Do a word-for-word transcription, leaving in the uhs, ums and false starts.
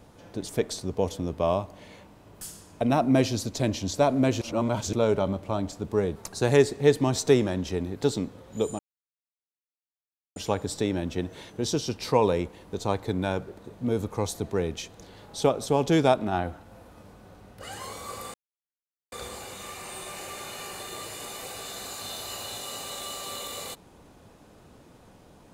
that's fixed to the bottom of the bar, and that measures the tension. So that measures how much load I'm applying to the bridge. So here's, here's my steam engine. It doesn't look much like a steam engine, but it's just a trolley that I can uh, move across the bridge. So, so I'll do that now.